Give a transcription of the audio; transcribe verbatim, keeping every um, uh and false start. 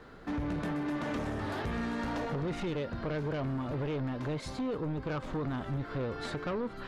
В эфире программа «Время гостей». У микрофона Михаил Соколов.